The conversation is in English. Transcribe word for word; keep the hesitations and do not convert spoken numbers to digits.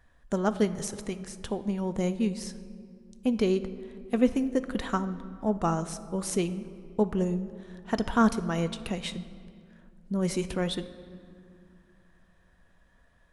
The loveliness of things taught me all their use. Indeed, everything that could hum, or buzz, or sing, or bloom, had a part in my education. Noisy-throated